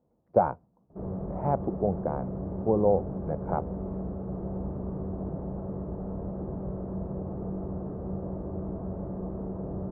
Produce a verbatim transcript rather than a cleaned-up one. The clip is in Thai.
จากแทบทุกวงการทั่วโลกนะครับ